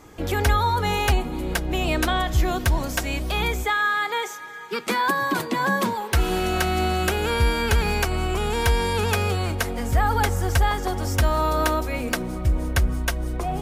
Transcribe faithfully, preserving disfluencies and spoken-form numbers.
You know me, me and my truth will sleep in silence. You don't know me. There's always two sides of the story.